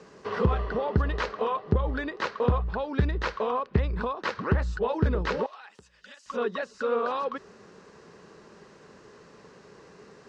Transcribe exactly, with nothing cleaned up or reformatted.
Cut, covering it up, rolling it up, holding it up, ain't her, that's swollen or what? Yes sir, yes sir.